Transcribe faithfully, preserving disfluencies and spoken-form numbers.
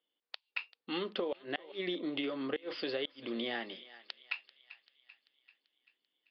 Mto wa Naili ndio mrefu zaidi duniani.